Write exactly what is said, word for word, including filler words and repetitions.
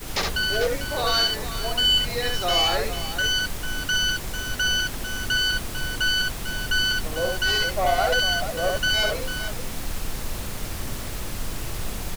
forty-five and twenty P S I. Below forty-five, above twenty.